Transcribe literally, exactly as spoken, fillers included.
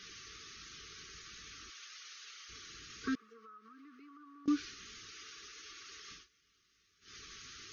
Как дела, мой любимый муж?